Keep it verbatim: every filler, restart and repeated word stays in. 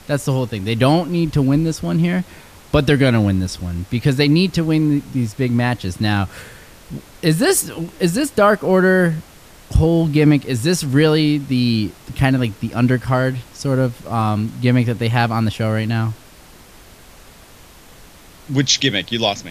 That's the whole thing. They don't need to win this one here, but they're going to win this one because they need to win these big matches. Now, is this is this Dark Order whole gimmick, is this really the kind of like the undercard sort of um, gimmick that they have on the show right now? Which gimmick? You lost me.